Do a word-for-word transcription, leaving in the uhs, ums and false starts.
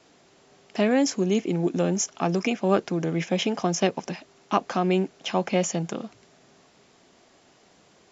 parents who live in Woodlands are looking forward to the refreshing concept of the upcoming childcare centre